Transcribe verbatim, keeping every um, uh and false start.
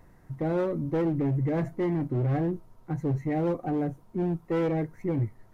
Resultado del desgaste natural asociado a las interacciones.